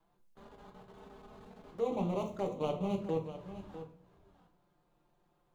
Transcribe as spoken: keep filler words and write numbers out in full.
Дома на рассказывай одно и то же.